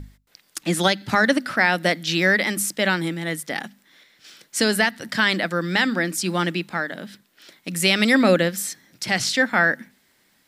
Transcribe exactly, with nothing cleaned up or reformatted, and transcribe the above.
is like part of the crowd that jeered and spit on him at his death. So is that the kind of remembrance you want to be part of? Examine your motives, test your heart,